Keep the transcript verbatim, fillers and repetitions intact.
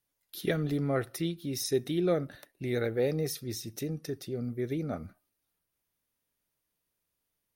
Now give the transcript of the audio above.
Kiam li mortigis Sedilon, li revenis vizitinte tiun virinon.